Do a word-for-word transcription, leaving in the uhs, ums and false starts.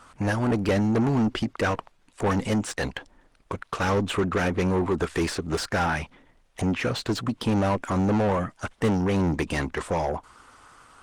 Now and again the moon peeped out for an instant, but clouds were driving over the face of the sky, and just as we came out on the moor, a thin rain began to fall.